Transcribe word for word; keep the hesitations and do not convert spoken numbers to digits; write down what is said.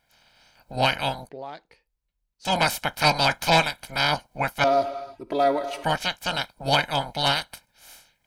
white on black. It's almost become iconic now with uh, the Blair Witch Project, isn't it? White on black.